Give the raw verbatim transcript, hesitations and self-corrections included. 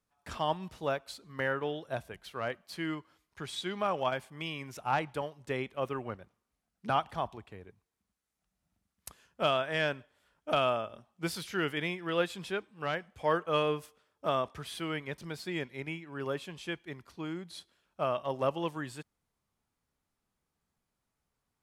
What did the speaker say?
complex marital ethics, right? To pursue my wife means I don't date other women. Not complicated. Uh, and uh, this is true of any relationship, right? Part of uh, pursuing intimacy in any relationship includes uh, a level of resistance